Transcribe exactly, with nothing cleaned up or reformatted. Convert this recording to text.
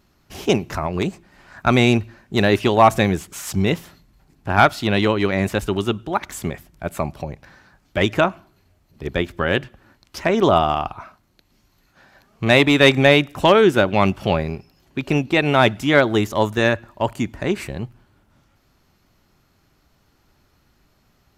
hint, can't we? I mean, you know, if your last name is Smith, perhaps, you know, your, your ancestor was a blacksmith at some point. Baker, they baked bread. Tailor, maybe they made clothes at one point. We can get an idea at least of their occupation.